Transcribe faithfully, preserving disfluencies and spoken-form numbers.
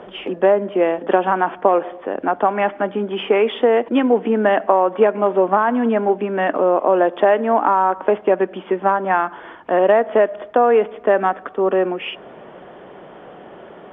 i będzie wdrażana w Polsce. Natomiast na dzień dzisiejszy nie mówimy o diagnozowaniu, nie mówimy o, o leczeniu, a kwestia wypisywania recept to jest temat, który musi